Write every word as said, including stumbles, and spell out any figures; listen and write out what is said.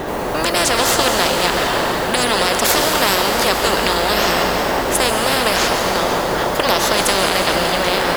ไม่แน่ใจว่าคืนไหนเนี่ยเดินออกมาจะเข้าห้องน้ำเหยียบเออน้องอะค่ะเซ็งมากเลยค่ะคุณหมอคุณหมอเคยเจออะไรแบบนี้ไหมคะ